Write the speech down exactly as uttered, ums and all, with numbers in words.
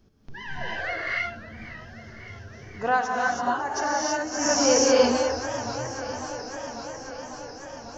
Гражданское начальство